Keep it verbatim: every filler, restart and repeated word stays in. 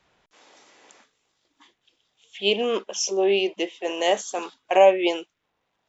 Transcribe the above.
фильм с луи де фюнесом раввин